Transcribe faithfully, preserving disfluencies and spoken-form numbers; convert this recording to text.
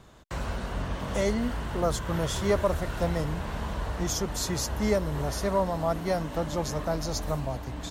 Ell les coneixia perfectament i subsistien en la seva memòria en tots els detalls estrambòtics.